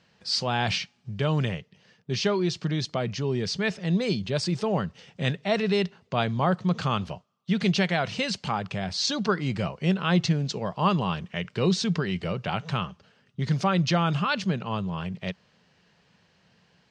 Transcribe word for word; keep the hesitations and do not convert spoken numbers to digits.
slash donate. The show is produced by Julia Smith and me, Jesse Thorne, and edited by Mark McConville. You can check out his podcast, Super Ego, in iTunes or online at go super ego dot com. You can find John Hodgman online at